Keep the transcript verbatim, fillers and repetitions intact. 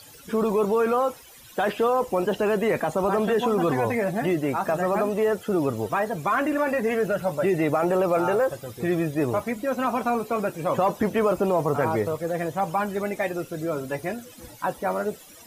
শুরু করবো হইলো চারশো পঞ্চাশ টাকা দিয়ে কাঁচা বাদাম দিয়ে শুরু করবো। জি জি কাঁচা বাদাম দিয়ে শুরু করবো। বান্ডিল বান্ডিল থ্রি পিস সব জি জি বান্ডেলে বান্ডেলে থ্রি পিস দেবো। ফিফটি পার্সেন্ট অফার তাহলে চলবে সব সব ফিফটি পার্সেন্ট অফার থাকবে। ওকে দেখেন সব বান্ডিল বান্ডিল কাটে দিচ্ছে ভিউয়ার্স। দেখেন আজকে আমরা